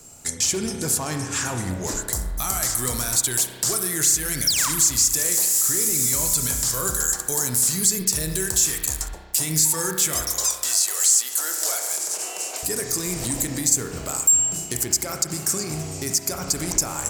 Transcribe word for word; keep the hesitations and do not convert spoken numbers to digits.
shouldn't define how you work. Alright, grill masters, whether you're searing a juicy steak, creating the ultimate burger, or infusing tender chicken, Kingsford Charcoal is your secret weapon. Get a clean you can be certain about. If it's got to be clean, it's got to be Tide.